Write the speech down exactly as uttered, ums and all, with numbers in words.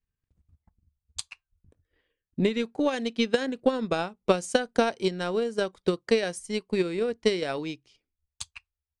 Nilikuwa nikidhani kwamba Pasaka inaweza kutokea siku yoyote ya wiki.